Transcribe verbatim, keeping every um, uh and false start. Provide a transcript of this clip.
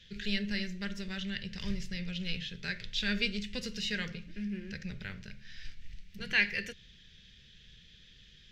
klienta jest bardzo ważne i to on jest najważniejszy, tak? Trzeba wiedzieć, po co to się robi, mhm. tak naprawdę. No tak, to